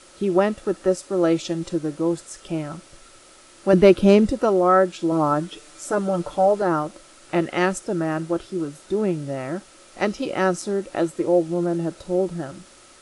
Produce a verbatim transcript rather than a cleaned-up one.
He went with this relation to the ghost's camp. When they came to the large lodge, someone called out and asked the man what he was doing there, and he answered as the old woman had told him.